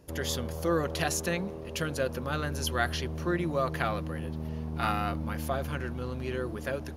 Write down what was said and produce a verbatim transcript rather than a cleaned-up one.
After some thorough testing, it turns out that my lenses were actually pretty well calibrated. Uh, my five hundred millimeter without the